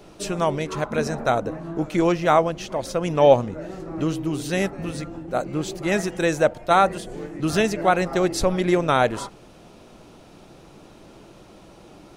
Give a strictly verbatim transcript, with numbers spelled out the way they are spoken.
Nacionalmente representada, o que hoje há uma distorção enorme. Dos, duzentos, dos quinhentos e treze deputados, duzentos e quarenta e oito são milionários.